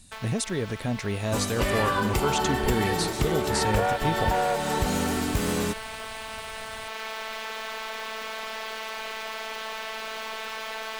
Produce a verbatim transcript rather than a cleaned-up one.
The history of the country has, therefore, in the first two periods, little to say of the people.